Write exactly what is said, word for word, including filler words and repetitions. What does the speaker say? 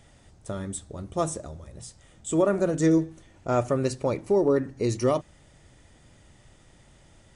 times one plus L minus. So what I'm going to do uh, from this point forward is drop